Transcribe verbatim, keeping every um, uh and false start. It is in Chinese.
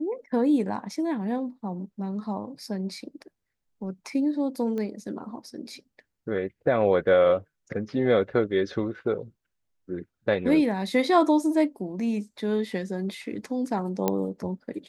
可以啦，现在好像好蛮好申请的。我听说中正也是蛮好申请的。对，像我的成绩没有特别出色，是在努可以啦，学校都是在鼓励就是学生去，通常都都可以